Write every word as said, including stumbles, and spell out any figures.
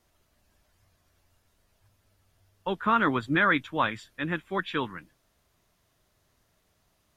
O'Connor was married twice and had four children.